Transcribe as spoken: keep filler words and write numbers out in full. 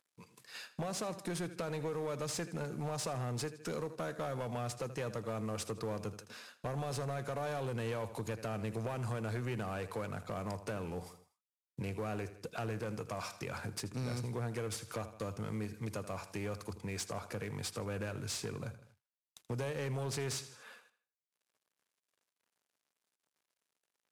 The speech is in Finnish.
Masalt kysytään niin kuin ruveta sitten, Masahan sitten rupeaa kaivamaan sitä tietokannoista tuotet. Varmaan se on aika rajallinen joukko, ketään niin kuin vanhoina hyvinä aikoinakaan otellut niin kuin älyt, älytöntä tahtia. Sitten mm. pitäisi niin kuin ihan kerrallisesti katsoa, että mitä tahtia jotkut niistä ahkerimmista on vedellyt silleen. Mutta ei, ei mulla siis...